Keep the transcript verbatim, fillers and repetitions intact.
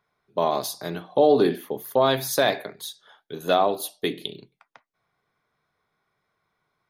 Buzz and hold it for five seconds without speaking.